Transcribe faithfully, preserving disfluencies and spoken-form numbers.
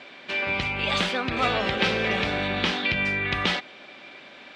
Yes, amor.